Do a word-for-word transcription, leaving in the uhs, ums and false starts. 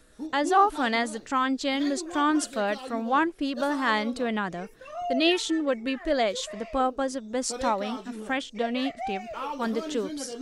As often as the truncheon was transferred from one feeble hand to another, the nation would be pillaged for the purpose of bestowing a fresh donative on the troops.